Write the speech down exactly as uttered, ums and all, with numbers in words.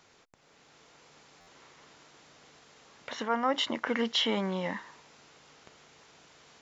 позвоночник и лечение